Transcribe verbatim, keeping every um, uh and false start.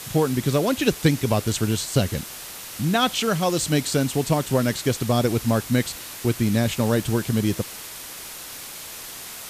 important because I want you to think about this for just a second. Not sure how this makes sense. We'll talk to our next guest about it with Mark Mix with the National Right to Work Committee at the